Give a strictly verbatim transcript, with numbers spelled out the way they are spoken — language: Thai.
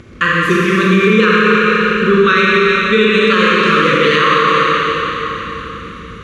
อ่านหนังสือพิมพ์วันนี้หรือยังรู้ไหมเรื่องในใจเป็นข่าวใหญ่ไปแล้ว